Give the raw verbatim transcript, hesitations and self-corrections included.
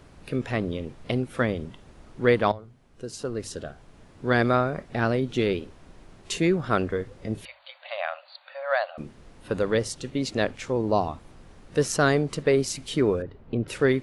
companion and friend, read on the solicitor. Ramo Ali G, two hundred fifty pounds per annum for the rest of his natural life, the same to be secured in three